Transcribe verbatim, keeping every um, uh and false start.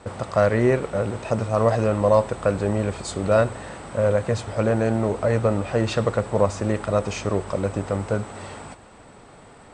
التقارير اللي تتحدث عن واحدة من المناطق الجميلة في السودان، لكن اسمحوا لنا أنه أيضا نحيي شبكة مراسلي قناة الشروق التي تمتد